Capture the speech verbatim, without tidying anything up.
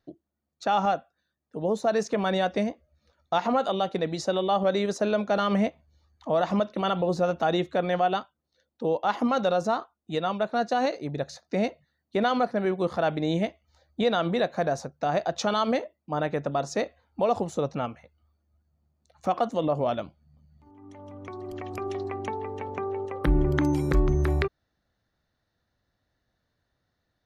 चाहत, तो बहुत सारे इसके माने आते हैं। अहमद अल्लाह के नबी सल्लल्लाहु अलैहि वसल्लम का नाम है और अहमद के माना बहुत ज़्यादा तारीफ़ करने वाला। तो अहमद रज़ा ये नाम रखना चाहे ये भी रख सकते हैं, ये नाम रखने में भी कोई ख़राबी नहीं है, ये नाम भी रखा जा सकता है। अच्छा नाम है, माना के अतबार से बड़ा खूबसूरत नाम है। फ़क़त वल्लाहु आलम।